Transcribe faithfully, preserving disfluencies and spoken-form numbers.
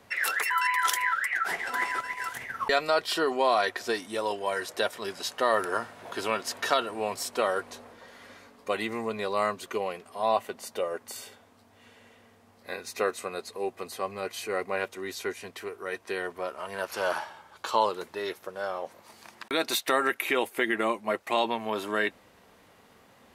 Yeah, I'm not sure why, because that yellow wire is definitely the starter, because when it's cut it won't start, but even when the alarm's going off it starts, and it starts when it's open, so I'm not sure. I might have to research into it right there, but I'm going to have to call it a day for now. I got the starter kill figured out. My problem was right